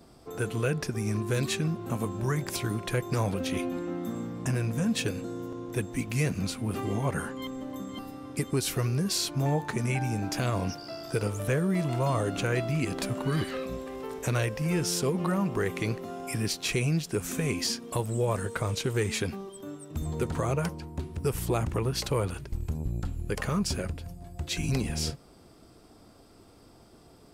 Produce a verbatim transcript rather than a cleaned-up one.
that led to the invention of a breakthrough technology, an invention that begins with water. It was from this small Canadian town that a very large idea took root, an idea so groundbreaking it has changed the face of water conservation. The product? The flapperless toilet. The concept? Genius.